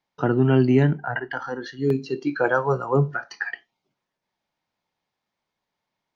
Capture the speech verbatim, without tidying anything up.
Jardunaldian arreta jarri zaio hitzetik harago dagoen praktikari.